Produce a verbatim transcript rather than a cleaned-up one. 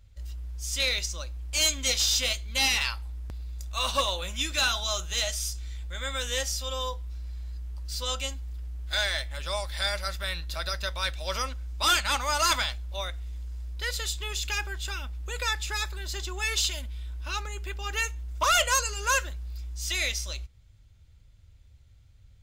Seriously, end this shit now! Oh, and you gotta love this. Remember this little slogan? Hey, has your cat has been seducted by poison? Fine, on to eleven! Or, this is New Skyper Chomp. We got trapped in a situation. How many people are dead? Fine, on to eleven! Seriously.